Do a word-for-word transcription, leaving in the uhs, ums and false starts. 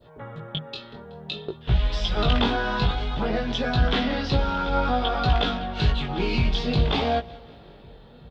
When time is up, you need to get